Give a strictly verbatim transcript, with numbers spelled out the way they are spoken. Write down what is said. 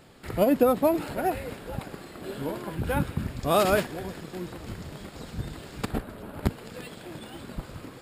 Ouais, t'es en forme? Ouais. Tu vois, comme ça? Ah ouais.